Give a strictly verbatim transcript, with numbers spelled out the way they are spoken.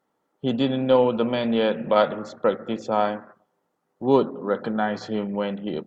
He didn't know the man yet, but his practiced eye would recognize him when he